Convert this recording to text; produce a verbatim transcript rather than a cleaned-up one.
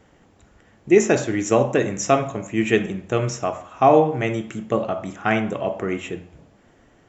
This has resulted in some confusion in terms of how many people are behind the operation.